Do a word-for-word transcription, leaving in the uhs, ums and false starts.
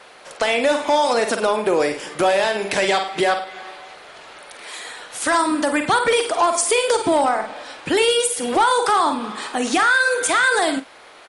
แต่เนื้อห้องในทำนองโดยไบรอันขยับยับ From the Republic of Singapore please welcome a young talent